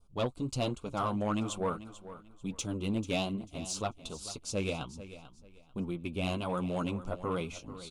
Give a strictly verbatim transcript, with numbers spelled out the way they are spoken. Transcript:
Well content with our morning's work, we turned in again and slept till six a m when we began our morning preparations.